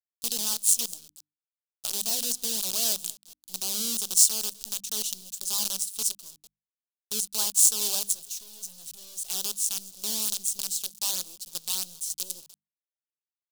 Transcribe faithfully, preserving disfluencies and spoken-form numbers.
He did not see them, but without his being aware of it, and by means of a sort of penetration which was almost physical, these black silhouettes of trees and of hills added some gloomy and sinister quality to the violent state of it.